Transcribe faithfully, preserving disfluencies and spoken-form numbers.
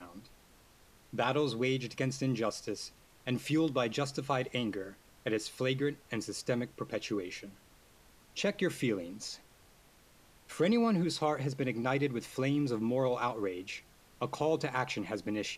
Battles waged against injustice and fueled by justified anger at its flagrant and systemic perpetuation. Check your feelings. For anyone whose heart has been ignited with flames of moral outrage, a call to action has been issued.